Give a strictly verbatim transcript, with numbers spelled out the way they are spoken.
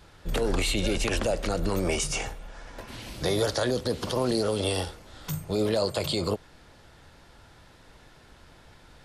Долго сидеть и ждать на одном месте. Да и вертолетное патрулирование выявляло такие группы.